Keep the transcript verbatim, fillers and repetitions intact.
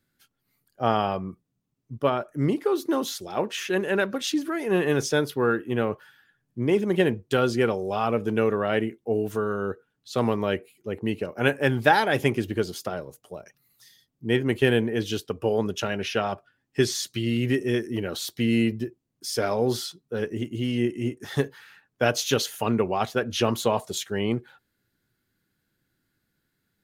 Um, but Miko's no slouch, and and but she's right in a, in a sense where, you know, Nathan McKinnon does get a lot of the notoriety over someone like like Miko, and and that I think is because of style of play. Nathan McKinnon is just the bull in the china shop. His speed, you know, speed sells. Uh, he, he, he that's just fun to watch. That jumps off the screen.